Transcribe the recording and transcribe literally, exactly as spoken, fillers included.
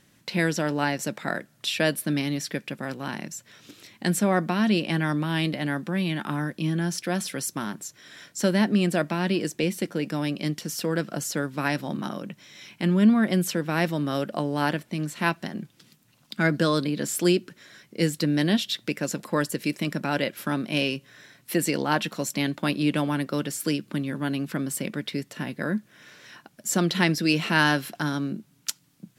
tears our lives apart, shreds the manuscript of our lives. And so our body and our mind and our brain are in a stress response. So that means our body is basically going into sort of a survival mode. And when we're in survival mode, a lot of things happen. Our ability to sleep is diminished because, of course, if you think about it from a physiological standpoint, you don't want to go to sleep when you're running from a saber-toothed tiger. Sometimes we have um,